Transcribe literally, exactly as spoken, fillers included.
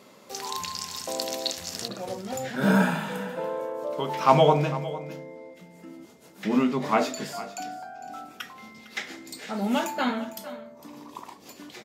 다 먹었네. 다 먹었네. 오늘도 과식했어. 아 너무 맛있다.